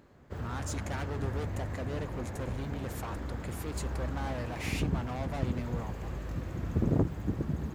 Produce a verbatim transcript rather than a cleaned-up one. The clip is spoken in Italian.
Ma a Chicago dovette accadere quel terribile fatto che fece tornare la scimanova in Europa.